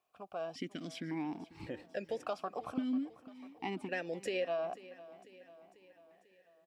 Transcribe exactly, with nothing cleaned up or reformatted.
knoppen zitten als er een podcast wordt opgenomen. En het daarna monteren.